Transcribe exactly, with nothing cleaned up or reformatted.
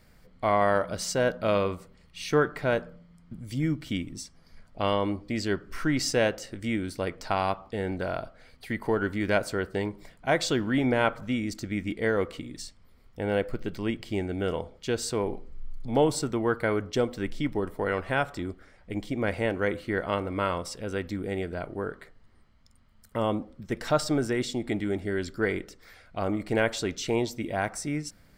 are a set of shortcut view keys. Um, these are preset views like top and uh, three-quarter view, that sort of thing. I actually remapped these to be the arrow keys, and then I put the delete key in the middle, just so most of the work I would jump to the keyboard for, I don't have to. I can keep my hand right here on the mouse as I do any of that work. Um, the customization you can do in here is great. Um, you can actually change the axes